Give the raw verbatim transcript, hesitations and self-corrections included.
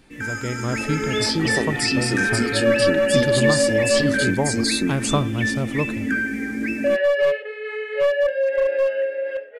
My feet at the functional into the muscle of each revolver, I found myself looking.